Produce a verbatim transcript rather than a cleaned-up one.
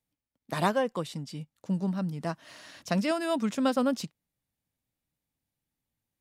날아갈 것인지 궁금합니다. 장제원 의원 불출마 선언 직